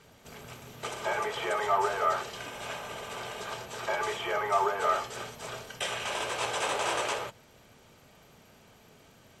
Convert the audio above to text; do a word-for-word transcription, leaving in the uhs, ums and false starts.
Enemies jamming our radar. Enemies jamming our radar.